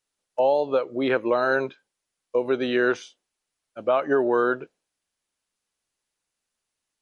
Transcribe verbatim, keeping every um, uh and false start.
all that we have learned over the years about your word,